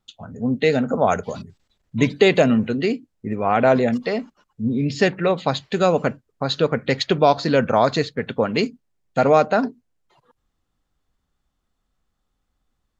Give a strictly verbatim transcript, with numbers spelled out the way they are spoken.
చేసుకోండి, ఉంటే కనుక వాడుకోండి. డిక్టేట్ అని ఉంటుంది, ఇది వాడాలి అంటే ఇన్సెట్ లో ఫస్ట్ గా ఒక ఫస్ట్ ఒక టెక్స్ట్ బాక్స్ ఇలా డ్రా చేసి పెట్టుకోండి. తర్వాత